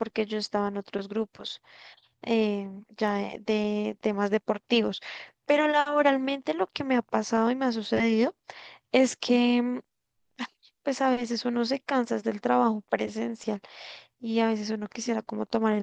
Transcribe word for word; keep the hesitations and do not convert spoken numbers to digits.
porque yo estaba en otros grupos eh, ya de, de temas deportivos. Pero laboralmente lo que me ha pasado y me ha sucedido es que mm, pues a veces uno se cansa del trabajo presencial y a veces uno quisiera como tomar el